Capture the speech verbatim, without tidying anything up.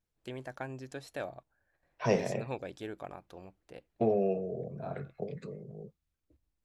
てみた感じとしては、ベースのはいはい。方がいけるかなと思って、おー、なるほど。